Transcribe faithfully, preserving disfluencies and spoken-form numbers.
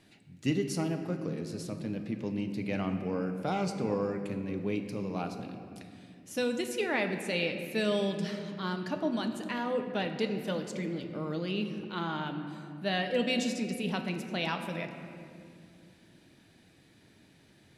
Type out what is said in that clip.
Did it sign up quickly? Is this something that people need to get on board fast, or can they wait till the last minute? So this year, I would say it filled um, a couple months out, but didn't fill extremely early. Um, the, it'll be interesting to see how things play out for the